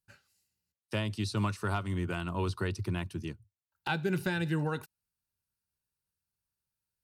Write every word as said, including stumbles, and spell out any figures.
Thank you so much for having me, Ben. Always great to connect with you. I've been a fan of your work.